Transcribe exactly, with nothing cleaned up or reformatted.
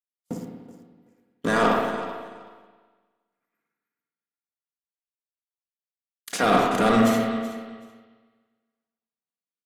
Ja, klar, dann